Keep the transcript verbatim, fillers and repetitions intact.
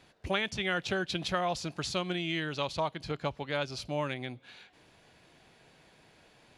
planting our church in Charleston for so many years. I was talking to a couple guys this morning, and